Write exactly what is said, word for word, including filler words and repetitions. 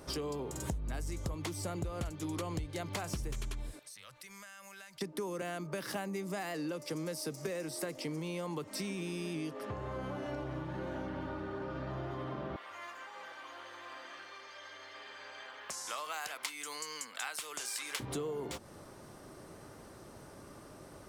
جو نزدیکم دوستم دارن دورا میگم پسته زیادی معمولن که دورم بخندی والا که مثل بروستکی میام با تیغ لاغر بیرون از اول زیر دو